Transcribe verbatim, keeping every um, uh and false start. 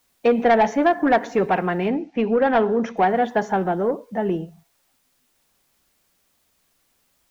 Entre la seva col·lecció permanent figuren alguns quadres de Salvador Dalí.